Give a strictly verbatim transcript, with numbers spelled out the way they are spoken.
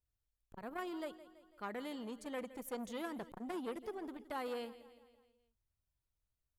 பரவாயில்லை, கடலில் நீச்சல் அடித்து சென்று அந்த பந்தை எடுத்து வந்து விட்டாயே.